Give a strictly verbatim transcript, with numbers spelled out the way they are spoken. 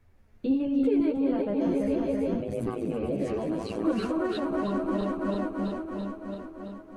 Il dénigre la pâtisserie, mais ça, il y a des informations.